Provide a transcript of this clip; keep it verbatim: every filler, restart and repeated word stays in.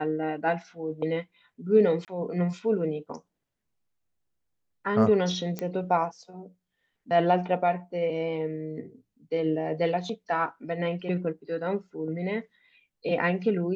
dal dal fulmine, lui non fu non fu l'unico. Anche Ah. uno scienziato pazzo, dall'altra parte, mhmm, del della città, venne anche lui colpito da un fulmine e anche lui